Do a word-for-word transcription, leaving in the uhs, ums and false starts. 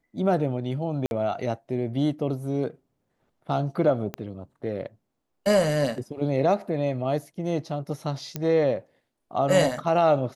今でも日本ではやってるビートルズファンクラブっていうのがあって、で、ええそれね、偉くてね、毎月ね、ちゃんと冊子で、あえの、ええカラーの